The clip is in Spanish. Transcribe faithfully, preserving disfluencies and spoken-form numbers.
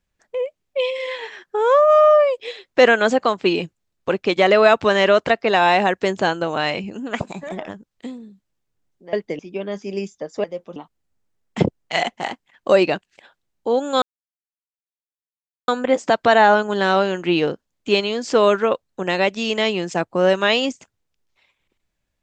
Ay, pero no se confíe, porque ya le voy a poner otra que la va a dejar pensando, mae. Dale, si yo nací lista, suerte por la. Oiga, un ho- hombre está parado en un lado de un río. Tiene un zorro, una gallina y un saco de maíz.